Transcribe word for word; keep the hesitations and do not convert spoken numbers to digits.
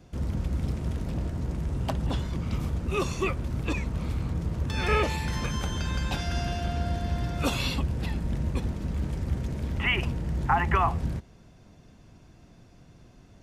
T, how'd it go?